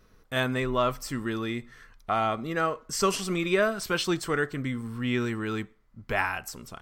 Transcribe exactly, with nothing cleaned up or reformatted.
And they love to really, um, you know, social media, especially Twitter, can be really, really bad sometimes.